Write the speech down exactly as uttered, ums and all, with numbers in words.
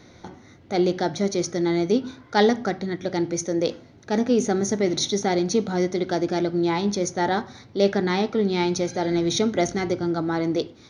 తల్లి కబ్జా చేస్తున్నది కళ్ళకు కట్టినట్లు కనిపిస్తుంది. కనుక ఈ సమస్యపై దృష్టి సారించి బాధితుడికి అధికారులకు న్యాయం చేస్తారా లేక నాయకులు న్యాయం చేస్తారనే విషయం ప్రశ్నార్థకంగా మారింది.